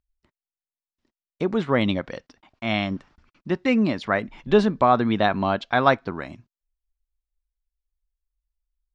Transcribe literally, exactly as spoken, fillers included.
It was raining a bit, and the thing is, right, it doesn't bother me that much. I like the rain.